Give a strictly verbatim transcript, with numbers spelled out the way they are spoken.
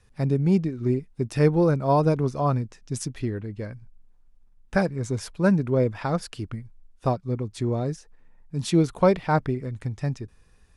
and immediately the table and all that was on it disappeared again. "That is a splendid way of housekeeping," thought Little Two-Eyes, and she was quite happy and contented.